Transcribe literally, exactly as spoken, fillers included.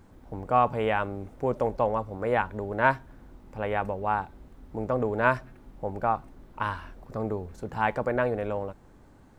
ผมก็พยายามพูดตรงๆว่าผมไม่อยากดูนะภรรยาบอกว่ามึงต้องดูนะผมก็อ่ากูต้องดูสุดท้ายก็ไปนั่งอยู่ในโรงแล้ว